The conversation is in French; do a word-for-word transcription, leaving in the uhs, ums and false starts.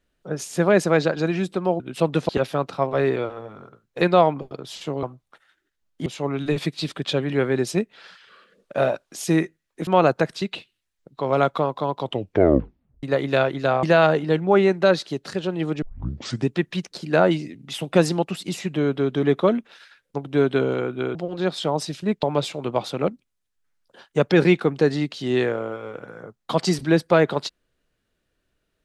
Ouais, c'est vrai, c'est vrai. J'a- J'allais justement une sorte de qui a fait un travail euh, énorme sur, sur le- l'effectif que Xavi lui avait laissé. Euh, c'est effectivement la tactique. Quand, voilà, quand, quand, quand on parle, il a, il a, il a, il a, il a une moyenne d'âge qui est très jeune au niveau du. C'est des pépites qu'il a. Ils, ils sont quasiment tous issus de, de, de l'école. Donc, de, de, de rebondir sur Hansi Flick, formation de Barcelone. Il y a Pedri, comme tu as dit, qui est. Euh, quand il se blesse pas et quand